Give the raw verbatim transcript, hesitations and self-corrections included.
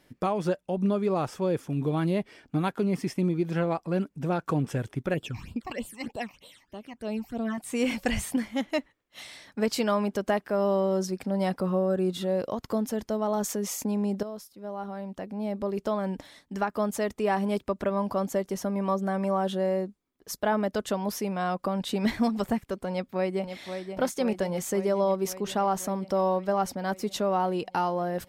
pauze obnovila svoje fungovanie, no nakoniec si s nimi vydržala len dva koncerty. Prečo? Presne tak. Takáto informácie, presne. Väčšinou mi to tak o, zvyknú nejako hovoriť, že odkoncertovala sa s nimi dosť veľa, hovorím, tak nie, boli to len dva koncerty a hneď po prvom koncerte som im oznámila, že správame to, čo musíme a končíme, lebo tak toto nepôjde. nepôjde Proste nepôjde, mi to nesedelo, nepôjde, vyskúšala nepôjde, som to, nepôjde, veľa sme nacvičovali, ale v